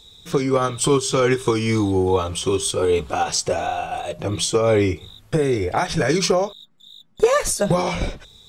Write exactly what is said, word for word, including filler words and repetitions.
For you, I'm so sorry for you. Oh, I'm so sorry, bastard. I'm sorry. Hey, Ashley, are you sure? Yes, sir. Well,